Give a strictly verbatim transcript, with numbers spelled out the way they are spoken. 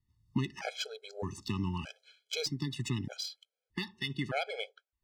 might actually be worth down the line. Jason, thanks for joining us. Matt, thank you for having me.